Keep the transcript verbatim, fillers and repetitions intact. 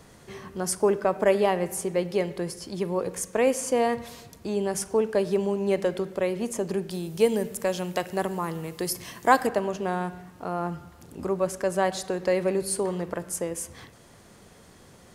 насколько проявит себя ген, то есть его экспрессия, и насколько ему не дадут проявиться другие гены, скажем так, нормальные. То есть рак — это можно, грубо сказать, что это эволюционный процесс.